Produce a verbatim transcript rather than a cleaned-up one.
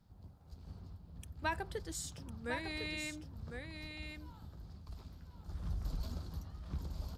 Welcome to the stream. Welcome to the stream.